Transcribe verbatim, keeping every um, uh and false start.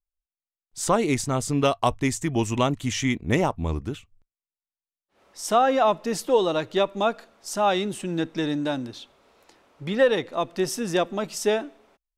Say esnasında abdesti bozulan kişi ne yapmalıdır? Sayı abdestli olarak yapmak sayın sünnetlerindendir. Bilerek abdestsiz yapmak ise